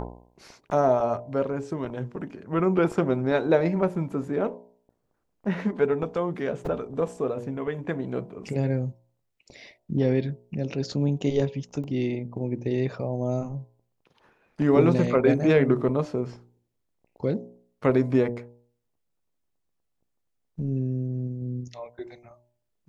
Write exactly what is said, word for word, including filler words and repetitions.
a ver resúmenes, porque ver un resumen me da la misma sensación, pero no tengo que gastar dos horas, sino veinte minutos. Claro. Y a ver, el resumen que hayas visto que como que te haya dejado más Igual con no sé las Farid ganas. Diak, ¿lo conoces? ¿Cuál? Farid Diak. Mm, no, creo que no.